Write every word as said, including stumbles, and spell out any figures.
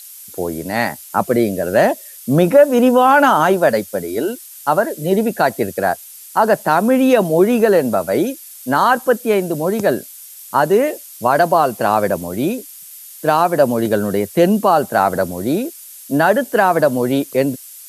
போயின அப்படிங்கிறத மிக விரிவான ஆய்வடைப்படையில் அவர் நிறுவி காட்டியிருக்கிறார். ஆக தமிழிய மொழிகள் என்பவை நாற்பத்தி ஐந்து மொழிகள். அது வடபால் திராவிட மொழி, திராவிட மொழிகளுடைய தென்பால் திராவிட மொழி, நடு திராவிட மொழி என்று